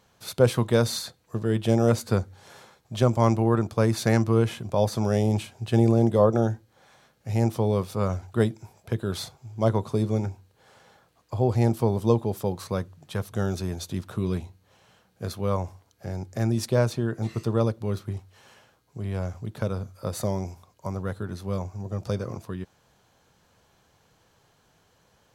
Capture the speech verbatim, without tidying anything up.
Special guests were very generous to jump on board and play. Sam Bush and Balsam Range, Jenny Lynn Gardner, a handful of uh, great pickers, Michael Cleveland, a whole handful of local folks like Jeff Guernsey and Steve Cooley as well. And and these guys here, and with the Relic Boys, we we uh, we cut a, a song on the record as well, and we're going to play that one for you.